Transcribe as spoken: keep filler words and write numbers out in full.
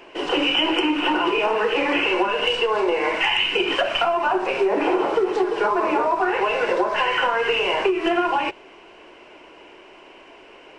Could you just tell me over here? Hey, what is he doing there? He just drove up here. He just drove me over. Wait a minute, what kind of car is he in? He's in a white